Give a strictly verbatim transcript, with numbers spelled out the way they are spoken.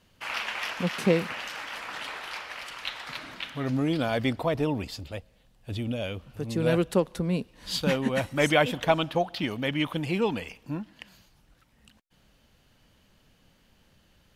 OK. Well, Marina, I've been quite ill recently, as you know. But and, you uh, never talk to me. So uh, maybe I should come and talk to you. Maybe you can heal me. Hmm?